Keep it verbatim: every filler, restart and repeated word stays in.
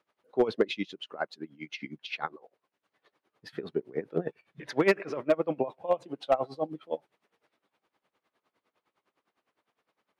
Of course, make sure you subscribe to the YouTube channel. This feels a bit weird, doesn't it? It's weird because I've never done block party with trousers on before.